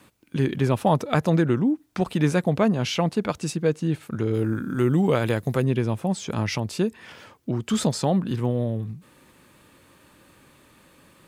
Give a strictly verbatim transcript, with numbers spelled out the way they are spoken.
Les, les enfants attendaient le loup pour qu'il les accompagne à un chantier participatif. Le, le loup allait accompagner les enfants sur un chantier où tous ensemble, ils vont